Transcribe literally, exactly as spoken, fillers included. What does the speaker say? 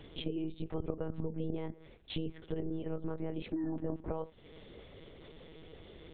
się jeździ po drogach w Lublinie. Ci, z którymi rozmawialiśmy, mówią wprost,